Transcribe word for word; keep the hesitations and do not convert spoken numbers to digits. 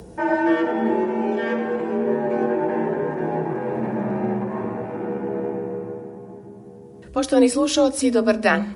Poštovani slušalci, dobar dan.